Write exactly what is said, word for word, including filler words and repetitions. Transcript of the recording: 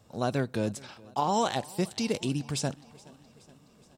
leather goods, all at fifty to eighty percent